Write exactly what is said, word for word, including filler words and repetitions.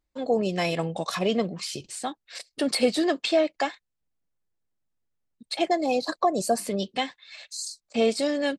항공이나 이런 거 가리는 거 혹시 있어? 좀 제주는 피할까? 최근에 사건이 있었으니까 제주는